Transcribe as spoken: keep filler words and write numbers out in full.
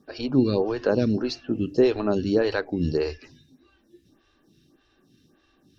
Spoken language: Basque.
Hiru gauetara murriztu dute egonaldia erakundeek.